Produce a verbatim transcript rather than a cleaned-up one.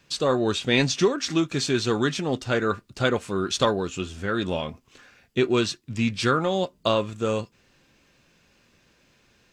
Star Wars fans, George Lucas's original title, title for Star Wars was very long. It was The Journal of the